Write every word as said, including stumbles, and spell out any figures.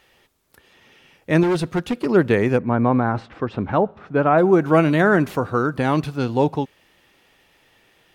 And there was a particular day that my mom asked for some help, that I would run an errand for her down to the local